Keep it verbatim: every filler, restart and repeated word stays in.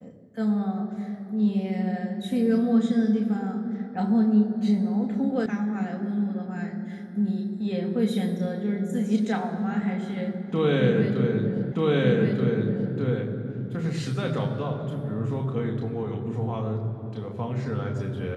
嗯，你去一个陌生的地方，然后你只能通过搭话来问路的话，你也会选择就是自己找吗？还是你会觉对对得你对对会觉得对，就是实在找不到，就比如说可以通过有不说话的这个方式来解决，